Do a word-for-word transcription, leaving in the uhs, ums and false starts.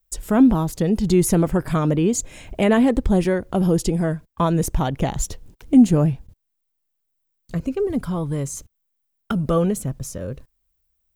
from Boston to do some of her comedies, and I had the pleasure of hosting her on this podcast. Enjoy. I think I'm going to call this a bonus episode